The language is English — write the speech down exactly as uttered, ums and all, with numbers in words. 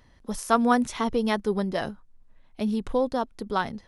was someone tapping at the window, and he pulled up the blind.